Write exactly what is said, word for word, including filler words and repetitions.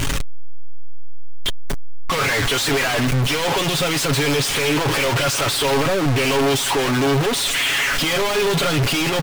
Correcto, sí, mira, yo con dos habitaciones tengo, creo que hasta sobra, yo no busco lujos, quiero algo tranquilo